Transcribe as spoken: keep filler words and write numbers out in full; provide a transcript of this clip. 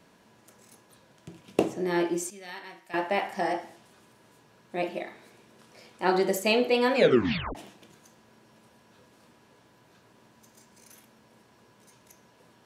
So now you see that I've got that cut right here. Now I'll do the same thing on the other.